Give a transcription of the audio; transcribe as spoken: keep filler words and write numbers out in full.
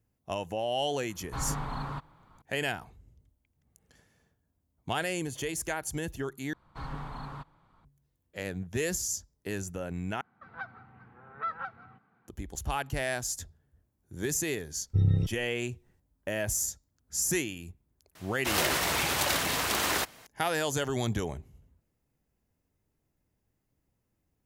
of all ages. Hey now, my name is J. Scott Smith, your ear, and this is the Night the People's Podcast. This is J S C Radio. How the hell's everyone doing?